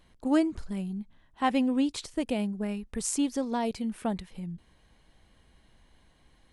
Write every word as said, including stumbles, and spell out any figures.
Gwynplaine, having reached the gangway, perceives a light in front of him.